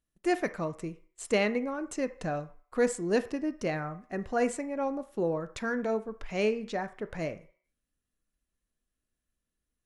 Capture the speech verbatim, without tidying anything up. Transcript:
Difficulty. Standing on tiptoe, Chris lifted it down and placing it on the floor, turned over page after page.